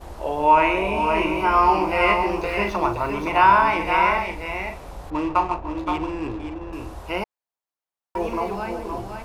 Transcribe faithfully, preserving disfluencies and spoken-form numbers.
โอ้ยเอาเพชรมึงจะขึ้นสวรรค์ตอนนี้ไม่ได้เพชรมึงต้องมากินเพชรนี่มาด้วย